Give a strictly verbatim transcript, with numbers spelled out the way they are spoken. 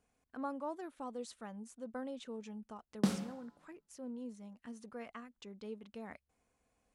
Among all their father's friends, the Burney children thought there was no one quite so amusing as the great actor David Garrick.